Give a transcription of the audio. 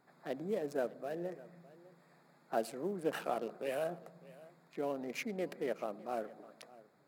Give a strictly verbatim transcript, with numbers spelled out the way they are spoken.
علی از اول از روز خلقت جانشین پیغمبر بود.